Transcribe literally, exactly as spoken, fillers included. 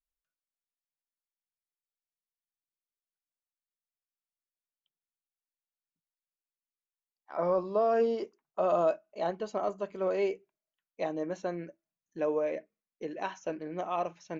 والله اه آه، يعني انت مثلا قصدك اللي هو ايه؟ يعني مثلا لو الأحسن إن أنا أعرف مثلا